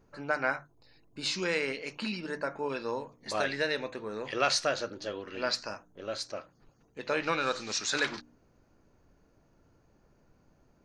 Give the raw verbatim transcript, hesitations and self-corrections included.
dana, pisue ekilibretako edo, estabilitate emoteko edo. Elasta esaten txagurri. Elasta. Elasta. Eta hori non erotzen duzu, zelekut?